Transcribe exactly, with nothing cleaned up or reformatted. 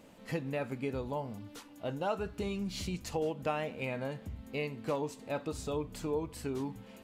could never get along. Another thing she told Diana in Ghost episode two oh two